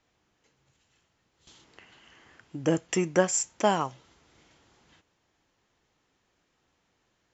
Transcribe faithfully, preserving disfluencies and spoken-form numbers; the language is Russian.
да ты достал